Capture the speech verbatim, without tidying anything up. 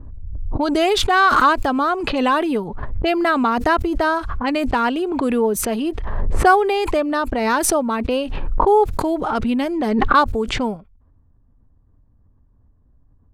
હું દેશના આ તમામ ખેલાડીઓ, તેમના માતા પિતા અને તાલીમ ગુરુઓ સહિત સૌને તેમના પ્રયાસો માટે ખૂબ ખૂબ અભિનંદન આપું છું.